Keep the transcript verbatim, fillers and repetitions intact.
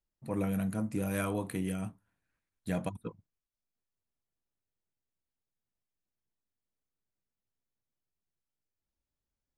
por la gran cantidad de agua que ya, ya pasó.